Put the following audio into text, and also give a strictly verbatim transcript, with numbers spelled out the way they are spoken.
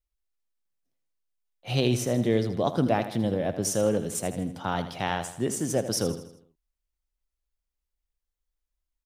Hey, Senders, welcome back to another episode of the Segment Podcast. This is episode